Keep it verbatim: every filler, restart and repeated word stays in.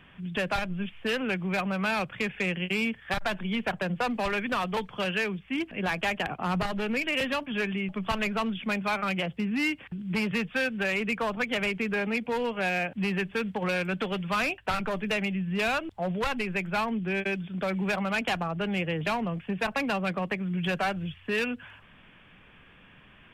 budgétaire difficile, le gouvernement a préféré rapatrier certaines sommes. On l'a vu dans d'autres projets aussi. Et la C A Q a abandonné les régions. Puis je, les, je peux prendre l'exemple du chemin de fer en Gaspésie, des études et des contrats qui avaient été donnés pour euh, des études pour le, l'autoroute vingt dans le comté d'Amélie-Dionne. On voit des exemples de, d'un gouvernement qui abandonne les régions. Donc, c'est certain que dans un contexte budgétaire difficile,